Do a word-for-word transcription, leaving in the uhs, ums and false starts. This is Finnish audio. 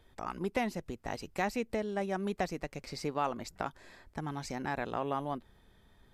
Miten se pitäisi käsitellä ja mitä siitä keksisi valmistaa? Tämän asian äärellä ollaan luonto.